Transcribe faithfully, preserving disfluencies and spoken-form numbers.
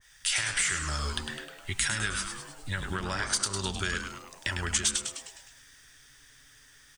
capture mode. You're kind of, you know, relaxed a little bit, and we're just